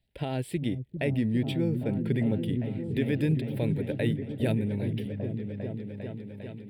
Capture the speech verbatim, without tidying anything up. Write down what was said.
ꯊꯥ ꯑꯁꯤꯒꯤ ꯑꯩꯒꯤ ꯃ꯭ꯌꯨꯆꯨꯑꯦꯜ ꯐꯟꯗ ꯈꯨꯗꯤꯡꯃꯛꯀꯤ ꯗꯤꯚꯤꯗꯦꯟꯗ ꯐꯪꯕꯗ ꯑꯩ ꯌꯥꯝꯅ ꯅꯨꯡꯉꯥꯏꯈꯤ꯫